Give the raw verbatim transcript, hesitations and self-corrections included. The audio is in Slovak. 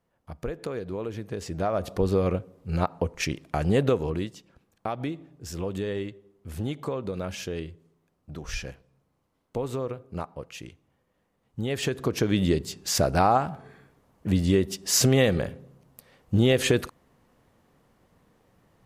A preto je dôležité si dávať pozor na oči a nedovoliť, aby zlodej vnikol do našej duše. Pozor na oči. Nie všetko, čo vidieť sa dá, vidieť smieme. Nie všetko